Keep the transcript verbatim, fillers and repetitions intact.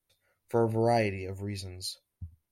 For a variety of reasons.